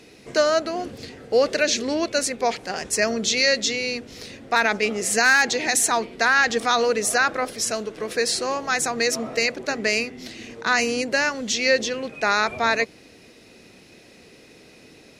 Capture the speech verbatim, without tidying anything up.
Outras lutas importantes. É um dia de parabenizar, de ressaltar, de valorizar a profissão do professor, mas ao mesmo tempo também ainda um dia de lutar para